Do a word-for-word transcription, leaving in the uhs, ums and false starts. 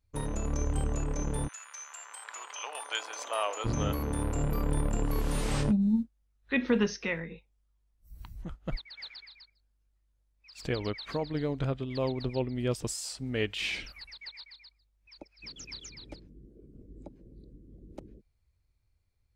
Good lord, this is loud, isn't it? Mm-hmm. Good for the scary. Still, we're probably going to have to lower the volume just a smidge.